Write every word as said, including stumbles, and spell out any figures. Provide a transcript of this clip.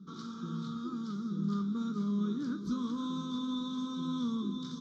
من برای تو